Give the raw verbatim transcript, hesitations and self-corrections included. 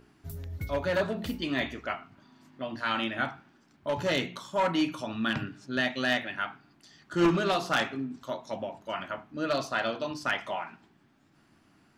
โอเคแล้วผมคิดยังไงเกี่ยวกับรองเท้านี้นะครับโอเคข้อดีของมันแรกๆนะครับคือเมื่อเราใส่ขอขอบอกก่อนนะครับเมื่อเราใส่เราต้องใส่ก่อน